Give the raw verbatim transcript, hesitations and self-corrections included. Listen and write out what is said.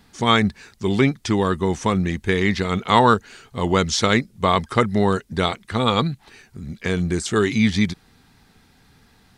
find the link to our GoFundMe page on our uh, website, bob cudmore dot com, and it's very easy to